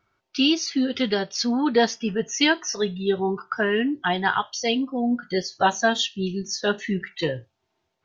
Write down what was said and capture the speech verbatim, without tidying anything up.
Dies führte dazu, dass die Bezirksregierung Köln eine Absenkung des Wasserspiegels verfügte.